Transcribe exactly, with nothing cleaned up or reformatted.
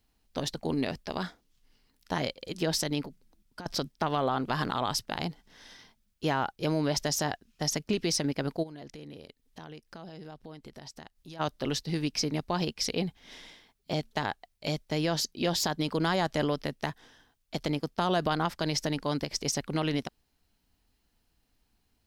toista kunnioittava. Tai jos sä niin kuin katsot tavallaan vähän alaspäin. Ja, ja mun mielestä tässä, tässä klipissä, mikä me kuunneltiin, niin tämä oli kauhean hyvä pointti tästä jaottelusta hyviksiin ja pahiksiin. Että, että jos, jos sä oot niin kuin ajatellut, että, että niin kuin Taliban Afganistanin kontekstissa, kun oli niitä